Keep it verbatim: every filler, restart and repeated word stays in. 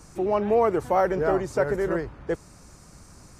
For one more, they're fired in yeah, thirty-second intervals.